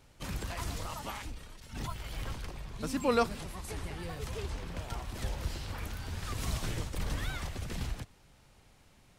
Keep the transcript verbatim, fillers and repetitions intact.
Merci pour l'heure.